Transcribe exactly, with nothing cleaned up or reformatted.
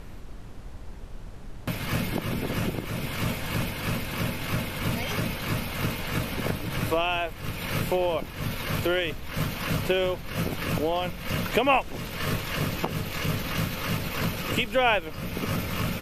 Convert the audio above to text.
Five, four, three, two, one. Come on. Keep driving.